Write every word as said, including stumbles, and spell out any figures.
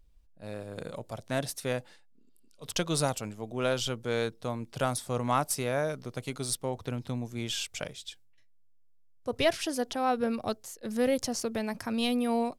o partnerstwie. Od czego zacząć w ogóle, żeby tą transformację do takiego zespołu, o którym tu mówisz, przejść? Po pierwsze zaczęłabym od wyrycia sobie na kamieniu